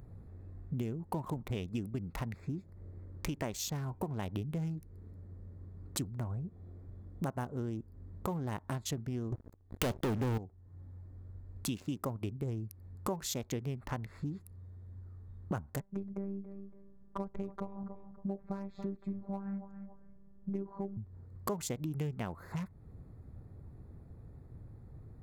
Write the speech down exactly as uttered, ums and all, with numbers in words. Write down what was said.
Nếu con không thể giữ mình thanh khiết thì tại sao con lại đến đây? Chúng nói: Bà bà ơi, con là Anselmille, kẻ tội đồ. Chỉ khi con đến đây, con sẽ trở nên thanh khiết. Bằng cách đến đây, có thấy con một vài sự chuyển hóa. Nếu không, con sẽ đi nơi nào khác.